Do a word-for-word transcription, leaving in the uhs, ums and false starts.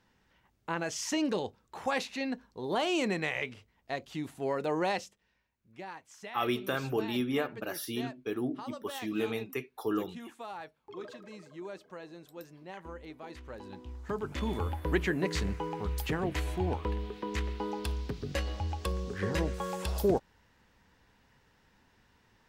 On a single question laying an egg at Q four, the rest got sad. Habita en Bolivia, Brasil, Perú y posiblemente Colombia. Q five, which of these U S presidents was never a vice president? Herbert Hoover, Richard Nixon, or Gerald Ford? Gerald Ford.